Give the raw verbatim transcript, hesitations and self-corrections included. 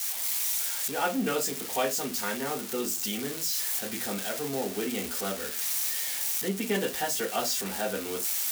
You know, I've been noticing for quite some time now that those demons have become ever more witty and clever. They began to pester us from heaven with